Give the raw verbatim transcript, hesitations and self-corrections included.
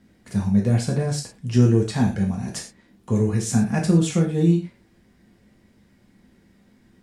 دهم درصد است جلوتر بماند. گروه صنعت استرالیایی